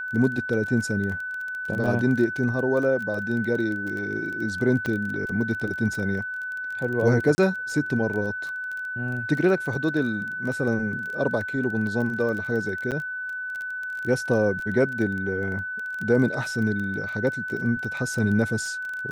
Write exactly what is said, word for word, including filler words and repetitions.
لمدة ثلاثين ثانية، تمام. بعدين دقيقتين هرولة، بعدين جري آه، سبرنت لمدة ثلاثين ثانية، حلو قوي. وهكذا ست مرات. امم. تجري لك في حدود ال- مثلا أربع كيلو بالنظام ده ولا حاجة زي كده. يا اسطى بجد ال- ده من أحسن الحاجات اللي ت- إن أنت تحسن النفس